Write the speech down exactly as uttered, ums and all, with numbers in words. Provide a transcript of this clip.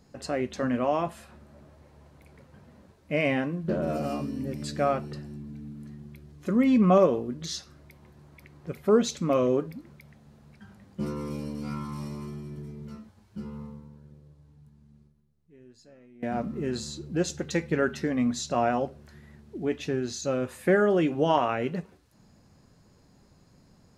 That's how you turn it off. And um, it's got three modes. The first mode is a uh, is this particular tuning style, which is uh, fairly wide.